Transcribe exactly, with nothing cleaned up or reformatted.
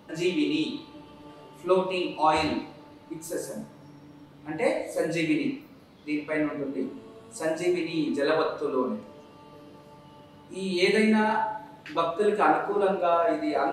Sanjeevini floating oil fixation అంటే సంజీవిని దీనిపైన ఉంటుంది. సంజీవిని జలవత్తులు అనేది ఈ ఏదైనా భక్తులకి అనుకూలంగా ఇది